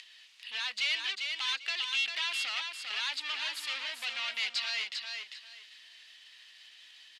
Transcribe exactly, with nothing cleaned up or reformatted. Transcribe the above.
राजेंद्र पाकल ईटा सँ राजमहल सेहो बनौने छथि।